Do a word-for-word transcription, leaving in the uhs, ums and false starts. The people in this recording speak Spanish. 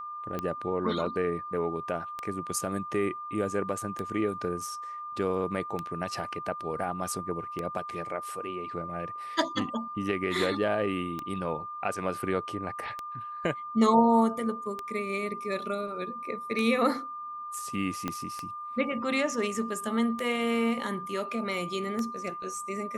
por allá por los lados de, de Bogotá, que supuestamente iba a ser bastante frío, entonces yo me compré una chaqueta por Amazon, que porque iba para tierra fría, hijo de madre, y, y llegué yo allá y, y no, hace más frío aquí en la casa. No te lo puedo creer, qué horror, qué frío. Sí, sí, sí, sí. Ve qué curioso, y supuestamente Antioquia, Medellín en especial, pues dicen que